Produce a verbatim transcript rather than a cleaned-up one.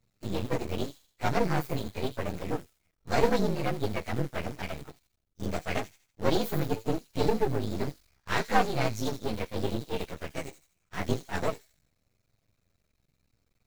எண்பதுகளில் கமல்ஹாசனின் திரைப்படங்களும் வறுமையின் நிறம் என்ற தமிழ் படம் அடங்கும். இந்த படம் ஒரே சமயத்தில் தெலுங்கு மொழியிலும் ஆகாதி ராஜ்யம் என்ற பெயரில் எடுக்கப்பட்டது. அதில் அவர்